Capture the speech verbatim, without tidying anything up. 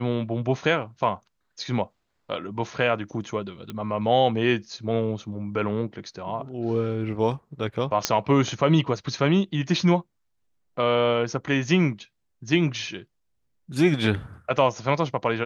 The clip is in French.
mon bon beau-frère, enfin, excuse-moi, euh, le beau-frère du coup, tu vois, de, de ma maman, mais c'est mon, c'est mon bel-oncle, et cetera. Ouais, je vois. D'accord. Enfin, c'est un peu, c'est famille, quoi, c'est plus famille. Il était chinois. Euh, il s'appelait Zing. Zing. Zilj. Attends, ça fait longtemps que j'ai pas parlé